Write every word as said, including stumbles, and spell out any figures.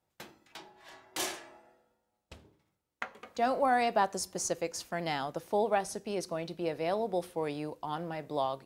Don't worry about the specifics for now. The full recipe is going to be available for you on my blog.